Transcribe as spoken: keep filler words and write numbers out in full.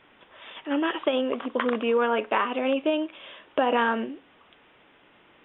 And I'm not saying that people who do are, like, bad or anything, but, um,